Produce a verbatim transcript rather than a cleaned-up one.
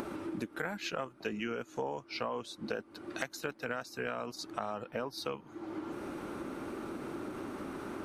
The crash of the U F O shows that extraterrestrials are also